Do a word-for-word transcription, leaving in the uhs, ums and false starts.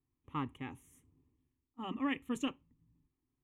podcasts. Um, all right, first up,